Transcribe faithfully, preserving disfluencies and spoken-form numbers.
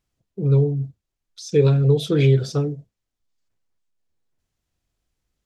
Não, sei lá, eu não sugiro, sabe?